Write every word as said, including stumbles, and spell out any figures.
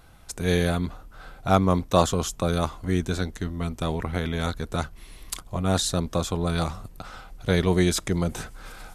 E M, M M-tasosta ja viisikymmentä urheilijaa, ketä on S M-tasolla ja reilu viisikymmentä